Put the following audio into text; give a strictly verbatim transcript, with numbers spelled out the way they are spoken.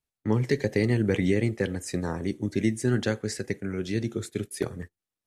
Molte catene alberghiere internazionali utilizzano già questa tecnologia di costruzione.